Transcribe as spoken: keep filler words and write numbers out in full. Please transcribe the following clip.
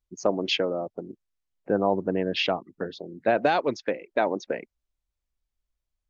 and someone showed up and then all the bananas shot in person. That that one's fake. That one's fake.